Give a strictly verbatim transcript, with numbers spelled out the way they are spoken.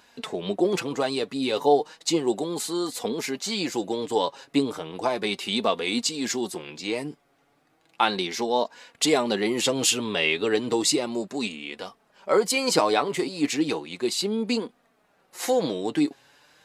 土木工程专业毕业后，进入公司从事技术工作，并很快被提拔为技术总监。按理说，这样的人生是每个人都羡慕不已的，而金小阳却一直有一个心病，父母对